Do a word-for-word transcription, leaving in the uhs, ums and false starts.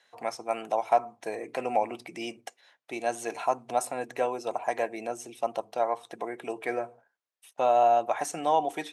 مثلا لو حد جاله مولود جديد بينزل، حد مثلا اتجوز ولا حاجة بينزل، فانت بتعرف تبارك له كده. فبحس ان هو مفيد